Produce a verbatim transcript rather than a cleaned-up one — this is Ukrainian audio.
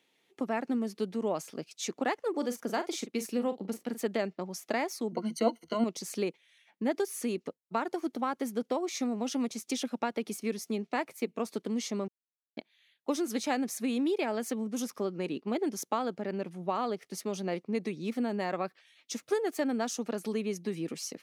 Повернемось до дорослих. Чи коректно буде сказати, що після року безпрецедентного стресу, у багатьох, в тому числі недосип, варто готуватись до того, що ми можемо частіше хапати якісь вірусні інфекції, просто тому що ми кожен, звичайно, в своїй мірі, але це був дуже складний рік. Ми не доспали, перенервували, хтось, може, навіть не доїв на нервах. Чи вплине це на нашу вразливість до вірусів?